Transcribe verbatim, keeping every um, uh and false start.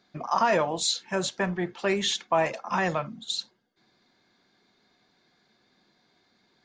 Isles has been replaced by islands.